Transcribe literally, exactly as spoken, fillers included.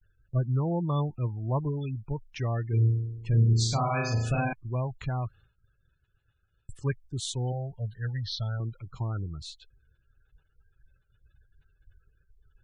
but no amount of lubberly book jargon can disguise a fact well calculated to afflict the soul of every sound economist.